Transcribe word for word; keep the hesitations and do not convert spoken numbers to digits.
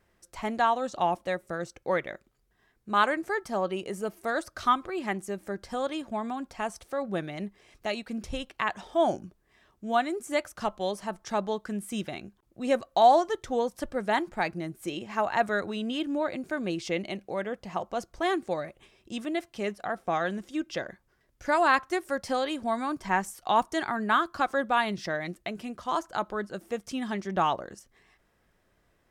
ten dollars off their first order. Modern Fertility is the first comprehensive fertility hormone test for women that you can take at home. One in six couples have trouble conceiving. We have all of the tools to prevent pregnancy. However, we need more information in order to help us plan for it, even if kids are far in the future. Proactive fertility hormone tests often are not covered by insurance and can cost upwards of fifteen hundred dollars.